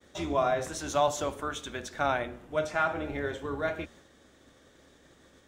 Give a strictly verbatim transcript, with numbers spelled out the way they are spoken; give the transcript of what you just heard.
Wise, this is also first of its kind. What's happening here is we're recognizing